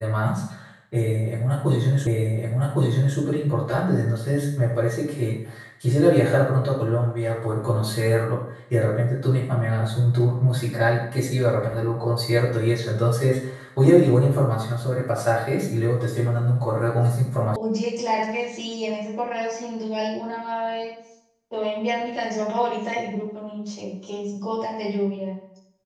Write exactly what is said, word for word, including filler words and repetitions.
demás, eh, en unas posiciones, eh, en unas posiciones súper importantes. Entonces, me parece que quisiera viajar pronto a Colombia, poder conocerlo y de repente tú misma me hagas un tour musical, qué sé yo, de repente algún concierto y eso. Entonces, voy a averiguar información sobre pasajes y luego te estoy mandando un correo con esa información. Oye, claro que sí, en ese correo sin duda alguna vez te voy a enviar mi canción favorita del grupo Nietzsche, que es Gotas de Lluvia.